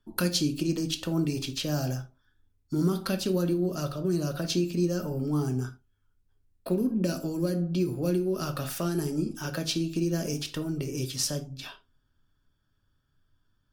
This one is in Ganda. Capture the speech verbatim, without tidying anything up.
kakiikirira ekitonde ekikyala. Mu makkati waliwo akabonero akakiikirira omwana. Ku ludda olwa ddyo waliwo akafaananyi akakiikirira ekitonde ekisajja.